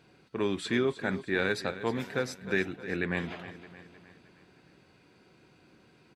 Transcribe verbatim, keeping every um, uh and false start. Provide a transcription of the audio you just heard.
producido cantidades atómicas del elemento.